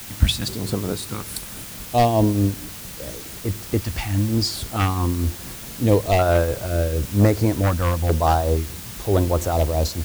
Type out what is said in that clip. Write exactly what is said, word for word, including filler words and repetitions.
you persist in some of this stuff? Um, it, it depends. Um, you know, uh, uh, making it more durable by pulling what's out of our S M